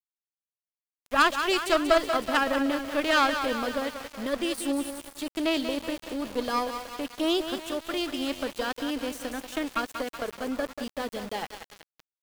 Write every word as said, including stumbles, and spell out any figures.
राष्ट्रीय चंबल अभयारण्य घड़ियाल ते मगर, नदी सूंस, चिकने लेपित ऊद बिलाव ते केईं खचोपड़ें दियें प्रजातियें दे संरक्षण आस्तै प्रबंधत कीता जंदा ऐ।